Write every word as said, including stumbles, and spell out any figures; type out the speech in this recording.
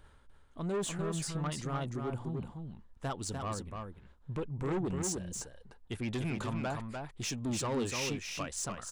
On those terms, he might drive the wood home. That was a bargain. But Bruin said, if he didn't come back, he should lose all his sheep by summer.